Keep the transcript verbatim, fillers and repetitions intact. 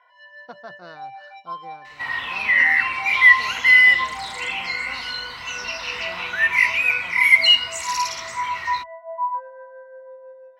Oke oke. Nah ini waktu aku juga lihat ternyata ini keindahan kita ini akan